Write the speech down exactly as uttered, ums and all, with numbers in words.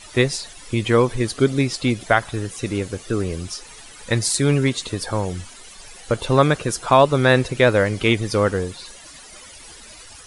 This, he drove his goodly steeds back to the city of the Pylians, and soon reached his home. But Telemachus called the men together and gave his orders.